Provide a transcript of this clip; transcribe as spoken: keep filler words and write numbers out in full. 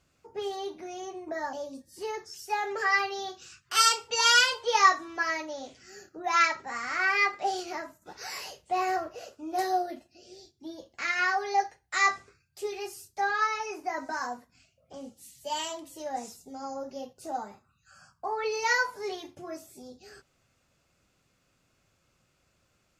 Big green book. They took some honey and plenty of money. Wrap up in a found note. The owl looked up to the stars above and sang to a small guitar. Oh, lovely pussy,